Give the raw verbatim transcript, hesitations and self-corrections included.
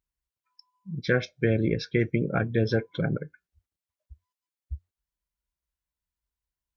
just barely escaping a desert climate.